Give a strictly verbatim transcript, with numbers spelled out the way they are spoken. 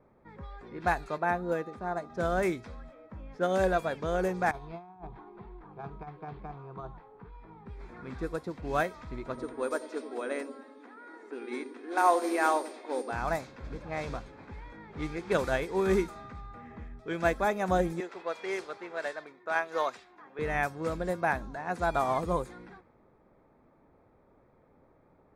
Thì bạn có ba người tại sao lại chơi? Chơi là phải bơ lên bảng nha. Căng căng căng căng em ơi. Mình chưa có chiêu cuối, thì vì có chiêu cuối bật chiêu cuối lên. Xử lý L'Oreal cổ báo này, biết ngay mà. Nhìn cái kiểu đấy, ui. Ui mày quá anh em ơi, hình như không có team, có team vào đấy là mình toang rồi. Vì là vừa mới lên bảng đã ra đó rồi.